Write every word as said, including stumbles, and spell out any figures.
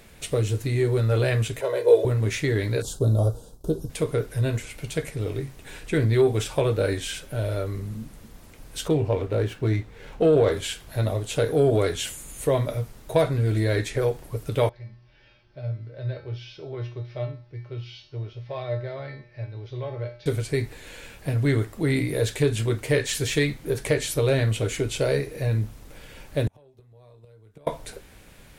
I suppose of the year when the lambs are coming or when we're shearing, that's when I put, took a, an interest particularly. During the August holidays, um, school holidays, we always, and I would say always, from a, quite an early age, helped with the docking. Um, and that was always good fun because there was a fire going and there was a lot of activity, and we would, we as kids would catch the sheep, catch the lambs, I should say, and and hold them while they were docked.